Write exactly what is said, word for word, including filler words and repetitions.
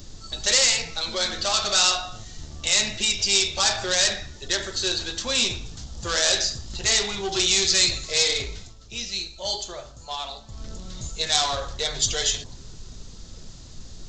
And today I'm going to talk about N P T pipe thread, the differences between threads. Today we will be using a Easy Ultra model in our demonstration.